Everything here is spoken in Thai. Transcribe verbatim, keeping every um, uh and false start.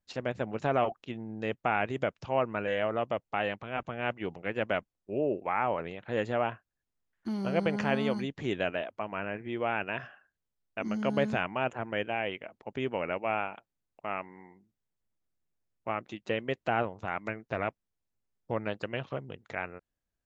ใช่ไหมสมมุติถ้าเรากินในปลาที่แบบทอดมาแล้วแล้วแบบปลายังพังงาบพังงาบอยู่มันก็จะแบบโอ้ว้าวอะไรเงี้ยเข้าใจใช่ปะอืมันก็เป็นค่านิยมที่มผิดอะแหละประมาณนั้นพี่ว่านะแต่อืมันก็ไม่สามมารถทำอะไรได้อีกอะเพราะพี่บอกแล้วว่าความความจิตใจเมตตาสงสารมันแต่ละคนน่ะจะไม่ค่อยเหมือนกัน